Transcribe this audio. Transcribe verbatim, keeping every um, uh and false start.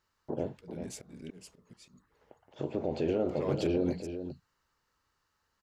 Ouais. On peut pas donner ça à des élèves, c'est pas possible. Surtout quand t'es jeune, enfin, Genre quand t'es jeune, t'es jeune.